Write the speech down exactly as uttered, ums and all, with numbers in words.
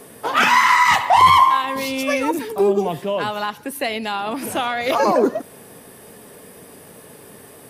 I mean... Oh, my God. I will have to say no. Sorry. Oh.